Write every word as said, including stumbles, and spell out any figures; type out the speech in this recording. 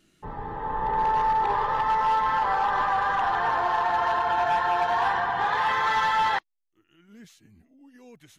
Listen, we ought to